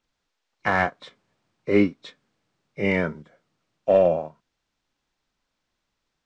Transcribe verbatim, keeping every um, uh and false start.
at, ate, and, awe.